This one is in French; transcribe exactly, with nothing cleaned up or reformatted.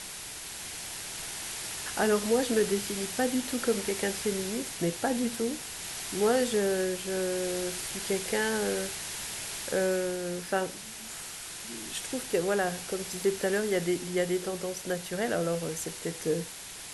Alors moi, je me définis pas du tout comme quelqu'un de féministe, mais pas du tout. Moi, je, je suis quelqu'un... euh, euh, Enfin, je trouve que, voilà, comme je disais tout à l'heure, il y a des, il y a des tendances naturelles. Alors, euh, c'est peut-être... euh,